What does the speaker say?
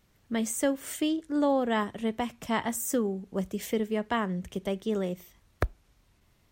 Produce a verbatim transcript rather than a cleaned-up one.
Mae Sophie, Laura, Rebecca a Sue wedi ffurfio band gyda'i gilydd.